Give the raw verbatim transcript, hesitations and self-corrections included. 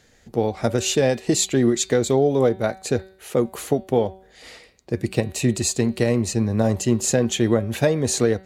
Football have a shared history which goes all the way back to folk football. They became two distinct games in the nineteenth century when famously a